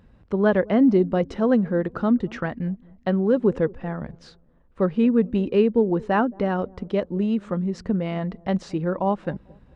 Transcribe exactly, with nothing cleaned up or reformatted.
The letter ended by telling her to come to Trenton and live with her parents, for he would be able without doubt to get leave from his command and see her often.